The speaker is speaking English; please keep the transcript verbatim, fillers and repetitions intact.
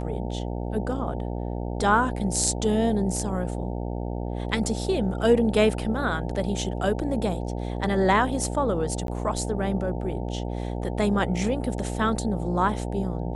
bridge, a god, dark and stern and sorrowful. And to him Odin gave command that he should open the gate and allow his followers to cross the rainbow bridge, that they might drink of the fountain of life beyond.